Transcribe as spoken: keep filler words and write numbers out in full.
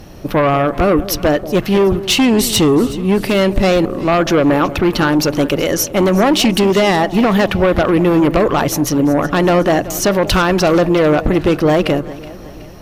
for our boats, but if you choose to, you can pay a larger amount, three times I think it is. And then once you do that, you don't have to worry about renewing your boat license anymore. I know that several times I live near a pretty big lake, a